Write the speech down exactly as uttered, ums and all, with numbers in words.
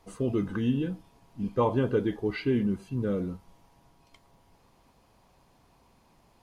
En fond de grille, il parvient à décrocher une finale.